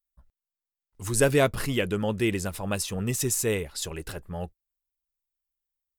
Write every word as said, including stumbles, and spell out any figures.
Vous avez appris à demander les informations nécessaires sur les traitements